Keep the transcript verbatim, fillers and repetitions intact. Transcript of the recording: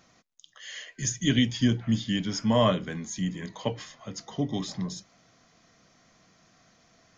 Es irritiert mich jedes Mal, wenn sie den Kopf als Kokosnuss